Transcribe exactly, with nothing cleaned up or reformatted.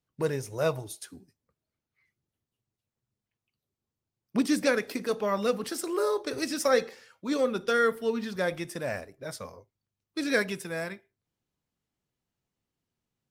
but it's levels to it. We just got to kick up our level just a little bit. It's just like we on the third floor. We just got to get to the attic. That's all. We just got to get to the attic.